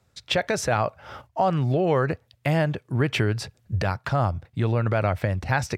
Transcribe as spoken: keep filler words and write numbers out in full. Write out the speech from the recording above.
check us out on lord and richards dot com. You'll learn about our fantastic